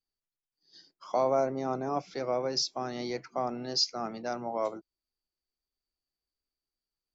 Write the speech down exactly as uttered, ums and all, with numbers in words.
خاورمیانه، افریقا و اسپانیا یک قانون اسلامی در مقابل